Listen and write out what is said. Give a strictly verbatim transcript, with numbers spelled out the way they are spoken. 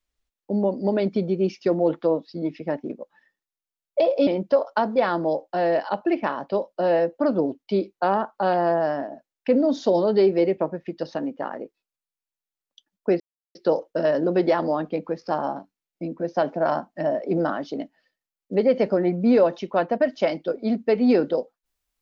un mo- momenti di rischio molto significativo. E abbiamo eh, applicato eh, prodotti a, eh, che non sono dei veri e propri fitosanitari. Questo eh, lo vediamo anche in questa in quest'altra eh, immagine. Vedete con il bio al cinquanta per cento il periodo